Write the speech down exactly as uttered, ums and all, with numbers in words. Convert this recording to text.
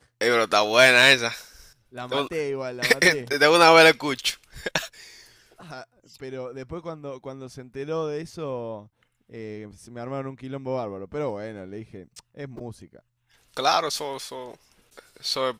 Ey, pero está buena esa. La Tengo- maté igual, la maté. Te tengo una vez la escucho. Ajá, pero después cuando, cuando se enteró de eso, eh, se me armaron un quilombo bárbaro. Pero bueno, le dije, es música. Claro, eso, eso, eso es